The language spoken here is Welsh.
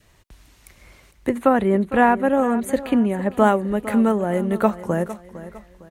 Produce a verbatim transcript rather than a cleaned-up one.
Bydd fory yn braf ar ôl amser cinio heblaw am y cymylau yn y gogledd.